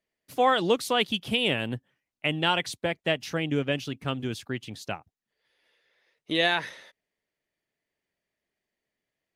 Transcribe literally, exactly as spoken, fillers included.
far it looks like he can, and not expect that train to eventually come to a screeching stop. Yeah.